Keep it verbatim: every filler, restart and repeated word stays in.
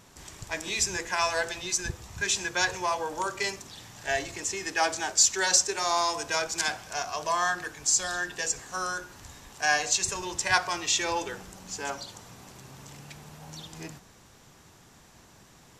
I'm using the collar. I've been using the, pushing the button while we're working. Uh, you can see the dog's not stressed at all. The dog's not uh, alarmed or concerned. It doesn't hurt. Uh, it's just a little tap on the shoulder. So.